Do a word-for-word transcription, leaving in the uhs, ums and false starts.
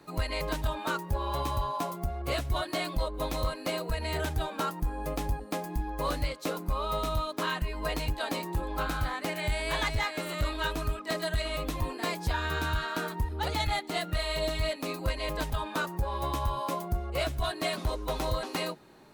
wene toto mako epone ngopongo ne wene roto mako one choko kari wene toni tunga narere ala chaki tunga ngunu tedere nguna cha ojene tebe ni wene toto mako epone ngopongo ne